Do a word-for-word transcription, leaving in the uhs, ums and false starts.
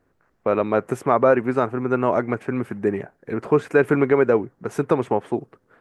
فلما تسمع بقى ريفيوز عن الفيلم ده ان هو اجمد فيلم في الدنيا، يعني بتخش تلاقي الفيلم جامد قوي بس انت مش مبسوط.